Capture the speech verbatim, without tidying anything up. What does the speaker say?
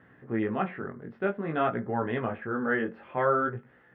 a mushroom. It's definitely not a gourmet mushroom, right? It's hard,